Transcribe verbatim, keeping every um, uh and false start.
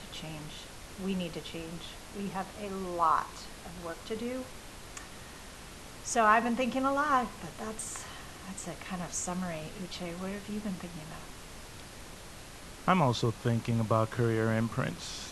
to change. We need to change. We have a lot of work to do. So I've been thinking a lot, but that's that's a kind of summary. Uche, what have you been thinking about? I'm also thinking about career imprints.